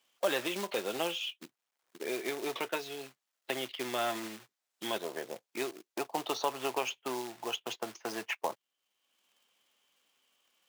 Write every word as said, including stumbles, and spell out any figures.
Olha, diz-me uma coisa, nós. Eu, eu, eu, por acaso tenho aqui uma, uma dúvida. Eu, eu como tu sabes, eu gosto, gosto bastante de fazer desporto.